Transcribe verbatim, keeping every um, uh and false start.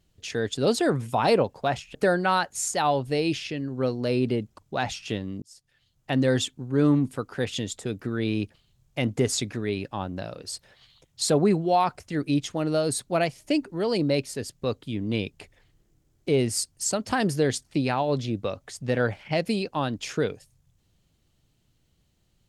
church? Those are vital questions. They're not salvation-related questions, and there's room for Christians to agree and disagree on those. So we walk through each one of those. What I think really makes this book unique is sometimes there's theology books that are heavy on truth,